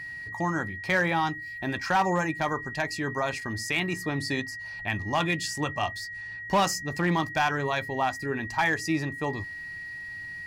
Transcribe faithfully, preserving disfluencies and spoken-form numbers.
the corner of your carry-on, and the Travel Ready cover protects your brush from sandy swimsuits and luggage slip-ups. Plus, the three-month battery life will last through an entire season filled with